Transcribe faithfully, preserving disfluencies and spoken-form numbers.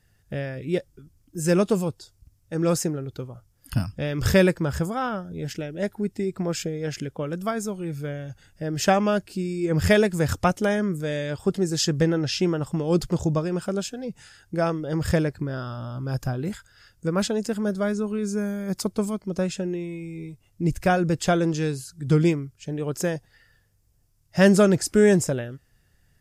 זה לא טובות. הם לא עושים לנו טובה. הם חלק מהחברה, יש להם אקוויטי, כמו שיש לכל אדוויזורי, והם שמה כי הם חלק ואכפת להם, וחוץ מזה שבין אנשים אנחנו מאוד מחוברים אחד לשני, גם הם חלק מה, מהתהליך. ומה שאני צריך מאדוויזורי זה עצות טובות, מתי שאני נתקל בצ'אלנג'ז גדולים, שאני רוצה hands-on experience עליהם.